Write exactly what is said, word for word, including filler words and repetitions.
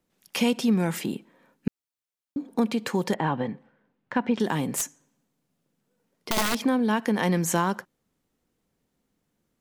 Katie Murphy und die tote Erbin. Kapitel eins. Der Leichnam lag in einem Sarg